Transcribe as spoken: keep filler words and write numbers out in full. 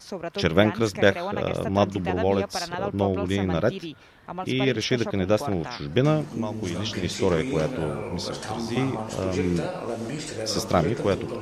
червен кръст, бях млад доброволец много години наред и реших да кандидатствам в чужбина. Малко и лична история, която ми се отрази. Сестра ми, която